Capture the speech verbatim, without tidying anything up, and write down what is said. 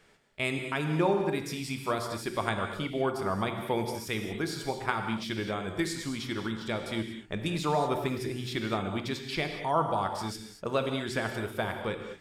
And I know that it's easy for us to sit behind our keyboards and our microphones to say, well, this is what Kyle Beach should have done, and this is who he should have reached out to, and these are all the things that he should have done. And we just check our boxes eleven years after the fact. But